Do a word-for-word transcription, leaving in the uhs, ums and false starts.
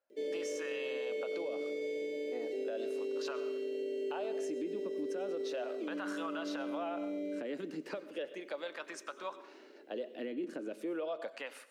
טיס פתוח לאליפות. עכשיו, אייקס היא בדיוק הקבוצה הזאת שבטח אחרי עונה שעברה חייבת הייתה מבחינתי לקבל כרטיס פתוח. אני, אני אגיד לך, זה אפילו לא רק הכיף,